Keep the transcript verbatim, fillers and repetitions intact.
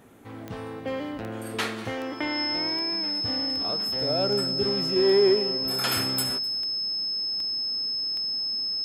От старых друзей